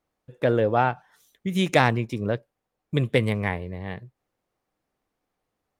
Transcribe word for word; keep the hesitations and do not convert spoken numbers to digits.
กันเลยว่าวิธีการจริงๆแล้วมันเป็นยังไงนะฮะ